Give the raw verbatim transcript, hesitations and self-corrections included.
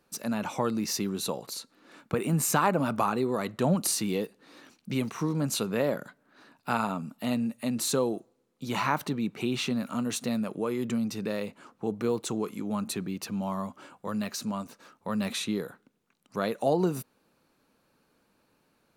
and I'd hardly see results. But inside of my body where I don't see it, the improvements are there. Um, and and so you have to be patient and understand that what you're doing today will build to what you want to be tomorrow or next month or next year, right? All of